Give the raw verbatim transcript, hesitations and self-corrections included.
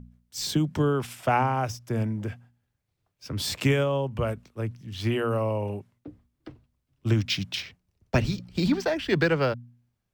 super fast and some skill, but like zero Lucic. But he he was actually a bit of a